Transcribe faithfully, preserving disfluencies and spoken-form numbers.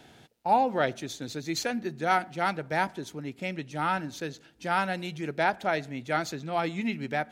all righteousness. As he said to John the Baptist when he came to John and says, John, I need you to baptize me. John says, no, you need to be baptized.